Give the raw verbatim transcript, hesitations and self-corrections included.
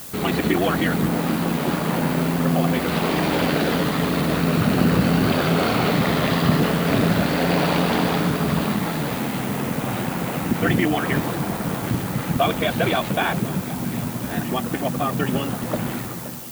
twenty-six feet of water here. We're pulling major. thirty feet of water here. Solid cast, heavy out the back. And she wants to pick off the bottom thirty-one.